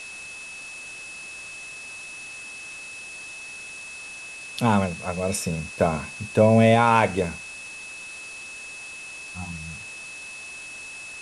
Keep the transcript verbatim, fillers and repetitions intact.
Ah, mas agora sim, tá. Então é a águia. Ah,